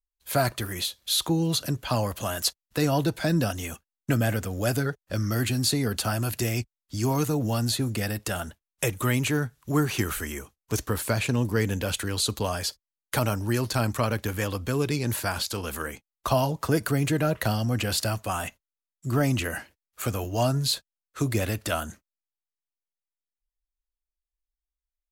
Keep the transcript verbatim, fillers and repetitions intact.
Factories, schools, and power plants, they all depend on you. No matter the weather, emergency, or time of day, you're the ones who get it done. At Grainger, we're here for you with professional-grade industrial supplies. Count on real-time product availability and fast delivery. Call, click Grainger dot com, or just stop by. Grainger, for the ones who get it done.